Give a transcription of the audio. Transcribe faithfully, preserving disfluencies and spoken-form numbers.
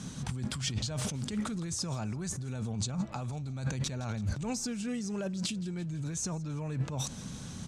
Vous pouvez toucher. J'affronte quelques dresseurs à l'ouest de la Vandia avant de m'attaquer à l'arène. Dans ce jeu, ils ont l'habitude de mettre des dresseurs devant les portes.